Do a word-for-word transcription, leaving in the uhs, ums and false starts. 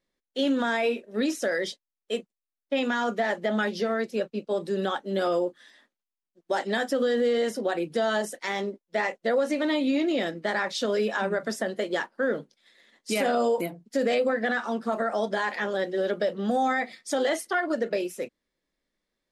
in my research, it came out that the majority of people do not know what Nutrilite is, what it does, and that there was even a union that actually uh, represented Yacht Crew. Yeah, so yeah. Today we're going to uncover all that and learn a little bit more. So let's start with the basics.